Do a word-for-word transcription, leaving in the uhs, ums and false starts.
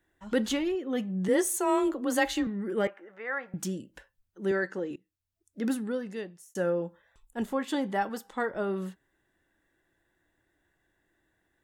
But Jay, like, this song was actually, like, very deep lyrically. It was really good. So, unfortunately, that was part of